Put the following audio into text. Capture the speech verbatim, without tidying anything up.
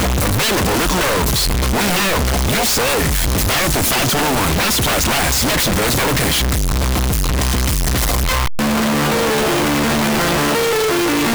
Available at Lowe's. We know you save. Valid through five twenty-one while supplies last. Selection varies by location.